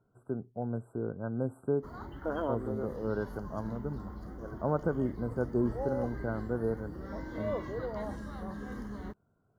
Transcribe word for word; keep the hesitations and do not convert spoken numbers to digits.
o mesleği, yani meslek bazında öğretim, anladın mı? Ama tabii mesela değiştirme imkanı da verir. Yani